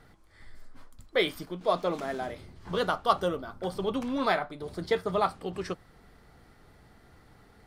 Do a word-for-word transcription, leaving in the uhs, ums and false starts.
Basic, cu toată lumea îl are. Bă, da, toată lumea. O să mă duc mult mai rapid, o să încerc să vă las totuși o...